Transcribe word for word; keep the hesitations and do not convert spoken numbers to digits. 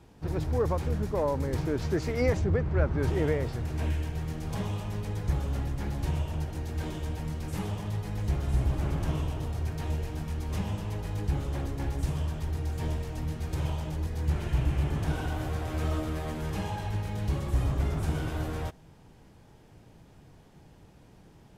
Er een spoor van teruggekomen is, dus het is de eerste whitbread dus in wezen.